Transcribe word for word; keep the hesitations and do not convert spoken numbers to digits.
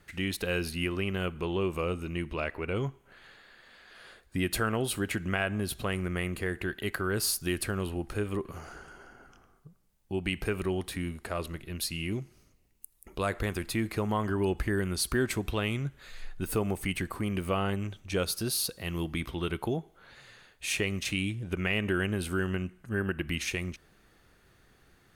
introduced as Yelena Belova, the new Black Widow. The Eternals, Richard Madden is playing the main character Icarus. The Eternals will pivotal, will be pivotal to Cosmic M C U. Black Panther two, Killmonger will appear in the spiritual plane. The film will feature Queen Divine Justice and will be political. Shang-Chi, the Mandarin is rumored, rumored to be Shang-Chi.